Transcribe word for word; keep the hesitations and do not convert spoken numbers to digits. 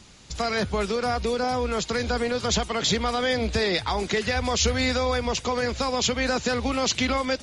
Pues dura, dura unos treinta minutos aproximadamente, aunque ya hemos subido, hemos comenzado a subir hace algunos kilómetros.